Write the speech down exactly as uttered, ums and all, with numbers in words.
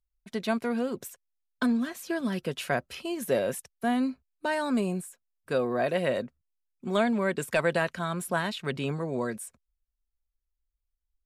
have to jump through hoops. Unless you're like a trapezist, then by all means, go right ahead. Learn more at discover.com slash redeem rewards.